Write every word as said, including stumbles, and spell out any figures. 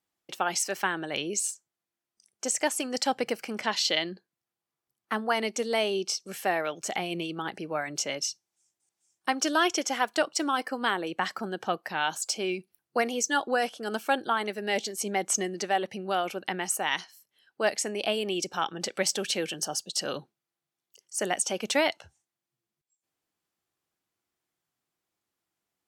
advice for families, discussing the topic of concussion, and when a delayed referral to A and E might be warranted. I'm delighted to have Doctor Michael Malley back on the podcast, who, when he's not working on the front line of emergency medicine in the developing world with M S F, works in the A and E department at Bristol Children's Hospital. So let's take a trip.